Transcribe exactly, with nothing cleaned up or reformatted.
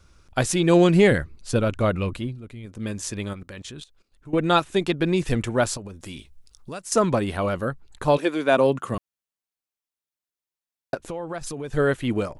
"I see no one here," said Utgard-Loki, looking at the men sitting on the benches, "who would not think it beneath him to wrestle with thee. Let somebody, however, call hither that old crone. Let Thor wrestle with her if he will.